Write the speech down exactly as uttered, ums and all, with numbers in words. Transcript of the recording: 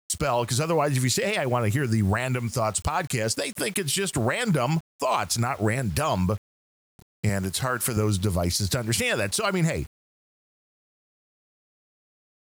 spell, because otherwise if you say, hey, I want to hear the Random Thoughts podcast, they think it's just random thoughts, not random. And it's hard for those devices to understand that. So, I mean, hey,